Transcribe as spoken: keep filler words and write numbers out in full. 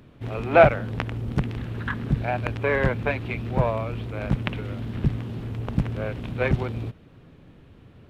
a letter, and that their thinking was that uh, that they wouldn't